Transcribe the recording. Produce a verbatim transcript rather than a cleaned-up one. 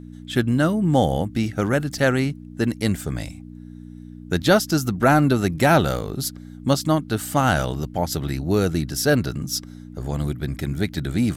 should no more be hereditary than infamy, that just as the brand of the gallows must not defile the possibly worthy descendants of one who had been convicted of evil,